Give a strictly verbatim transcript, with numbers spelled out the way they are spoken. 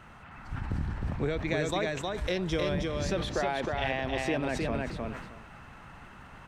We hope you guys, hope like, you guys like, enjoy, enjoy subscribe, subscribe, and we'll see you on the next, on the next one.